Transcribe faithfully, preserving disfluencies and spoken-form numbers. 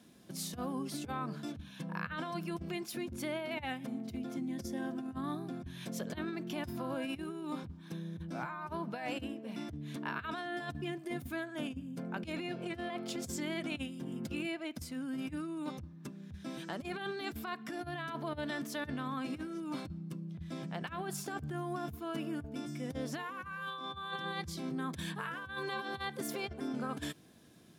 but so strong. I know you've been treated, treating yourself wrong, so let me care for you. Oh baby, I'ma love you differently. I'll give you electricity, give it to you. And even if I could, I wouldn't turn on you. And I would stop the world for you, because I wanna let you know I'll never let this feeling go.